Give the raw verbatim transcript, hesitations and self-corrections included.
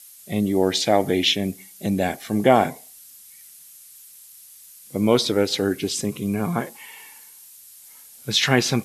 and your salvation and that from God. But most of us are just thinking, no, I, let's try something